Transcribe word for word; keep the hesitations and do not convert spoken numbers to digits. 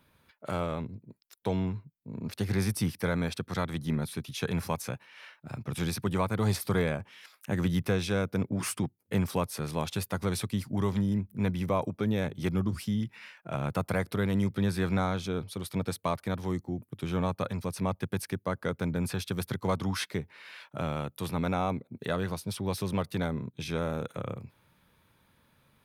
v tom, v těch rizicích, které my ještě pořád vidíme, co se týče inflace. Protože když se podíváte do historie, jak vidíte, že ten ústup inflace, zvláště z takhle vysokých úrovní, nebývá úplně jednoduchý. Ta trajektorie není úplně zjevná, že se dostanete zpátky na dvojku, protože ona, ta inflace má typicky pak tendenci ještě vystrkovat růžky. To znamená, já bych vlastně souhlasil s Martinem, že